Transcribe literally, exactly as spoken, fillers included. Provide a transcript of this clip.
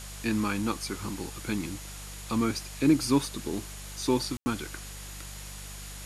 in my not-so-humble opinion, a most inexhaustible source of magic.